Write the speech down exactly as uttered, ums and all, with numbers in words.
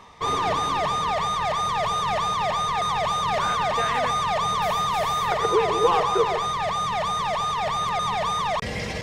We lost them.